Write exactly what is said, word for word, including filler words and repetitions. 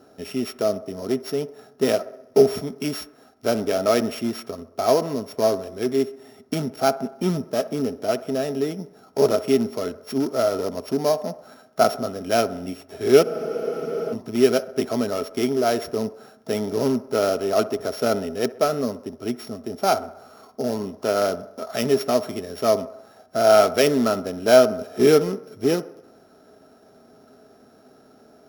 einen Schießstand in Moritzing, der offen ist, werden wir einen neuen Schießstand bauen, und zwar, wenn möglich, in Pfatten in, in den Berg hineinlegen oder auf jeden Fall zu, äh, zumachen, dass man den Lärm nicht hört. Und wir bekommen als Gegenleistung den Grund, äh, die alte Kaserne in Eppan und in Brixen und in Fahren. Und äh, eines darf ich Ihnen sagen, äh, wenn man den Lärm hören wird,